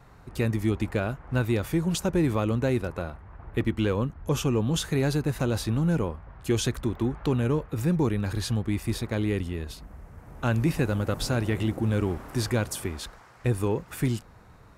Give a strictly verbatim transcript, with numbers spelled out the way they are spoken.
και αντιβιωτικά να διαφύγουν στα περιβάλλοντα ύδατα. Επιπλέον, ο Σολομός χρειάζεται θαλασσινό νερό και ως εκ τούτου το νερό δεν μπορεί να χρησιμοποιηθεί σε καλλιέργειες. Αντίθετα με τα ψάρια γλυκού νερού της Guardsfish, εδώ φιλ...